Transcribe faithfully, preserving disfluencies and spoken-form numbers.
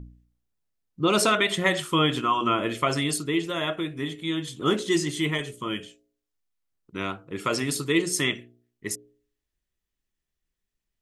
Não necessariamente hedge fund, não, né? Eles fazem isso desde a época, desde que antes, antes de existir hedge fund, né? Eles fazem isso desde sempre.